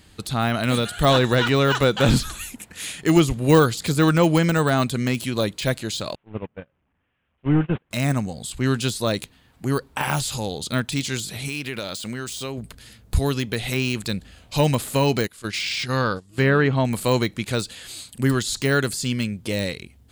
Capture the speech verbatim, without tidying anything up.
the time. I know that's probably regular, but that's like, it was worse because there were no women around to make you like check yourself a little bit. We were just animals. We were just like, we were assholes, and our teachers hated us, and we were so poorly behaved and homophobic for sure. Very homophobic because we were scared of seeming gay.